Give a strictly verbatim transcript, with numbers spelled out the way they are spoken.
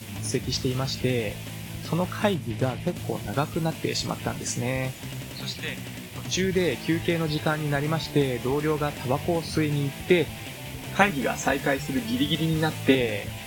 席していまして、その会議が結構長くなってしまったんですね。そして途中で休憩の時間になりまして、同僚がタバコを吸いに行って、会議が再開するギリギリになって